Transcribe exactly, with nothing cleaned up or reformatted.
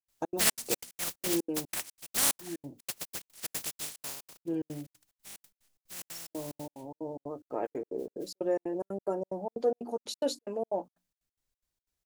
ありますっけ。うん。うん。うん。そう、わかる。それ、なんかね、ほんとにこっちとしても